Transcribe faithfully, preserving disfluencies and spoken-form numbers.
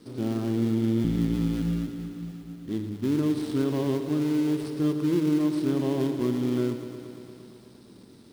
اهدنا الصراط المستقيم صراط الذين